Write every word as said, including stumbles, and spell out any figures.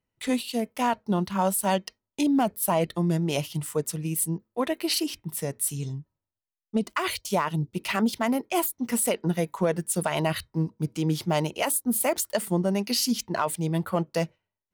Küche, Garten und Haushalt immer Zeit, um mir Märchen vorzulesen oder Geschichten zu erzählen. Mit acht Jahren bekam ich meinen ersten Kassettenrekorder zu Weihnachten, mit dem ich meine ersten selbst erfundenen Geschichten aufnehmen konnte.